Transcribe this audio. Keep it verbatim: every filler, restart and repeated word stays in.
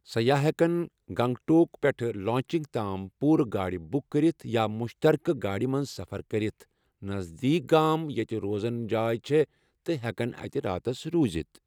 سیاح ہٮ۪کَن گنگٹوک پٮ۪ٹھٕ لاچنگ تام پوٗرٕ گاڑِ بُک کٔرِتھ یا مشترکہٕ گاڑِ منٛز سفر کٔرِتھ نزدیٖک گام ییٚتہِ روزَن جاے چھےٚ تہٕ ہٮ۪کَن اَتہِ راتَس روٗزِتھ ۔